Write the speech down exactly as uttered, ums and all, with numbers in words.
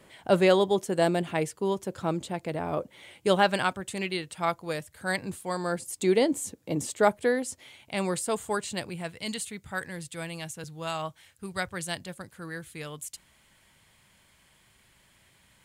available to them in high school to come check it out. You'll have an opportunity to talk with current and former students, instructors, and we're so fortunate we have industry partners joining us as well who represent different career fields.